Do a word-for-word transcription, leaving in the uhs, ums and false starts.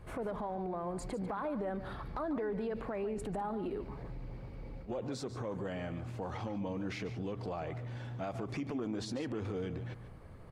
for the home loans to buy them under the appraised value. What does a program for home ownership look like uh, for people in this neighborhood